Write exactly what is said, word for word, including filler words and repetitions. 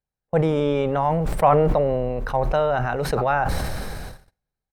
พอดีน้องฟรอนต์ตรงเคาน์เตอร์อะฮะรู้สึกว่า